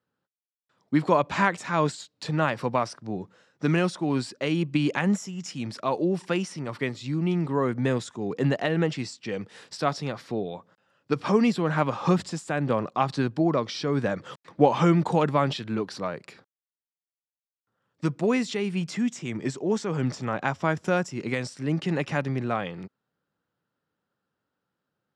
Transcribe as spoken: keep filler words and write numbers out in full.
We've got a packed house tonight for basketball. The middle school's A, B and C teams are all facing off against Union Grove Middle School in the elementary gym starting at four. The Ponies won't have a hoof to stand on after the Bulldogs show them what home court advantage looks like. The boys' J V two team is also home tonight at five thirty against Lincoln Academy Lions.